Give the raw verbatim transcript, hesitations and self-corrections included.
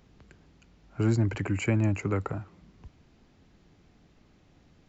жизнь и приключения чудака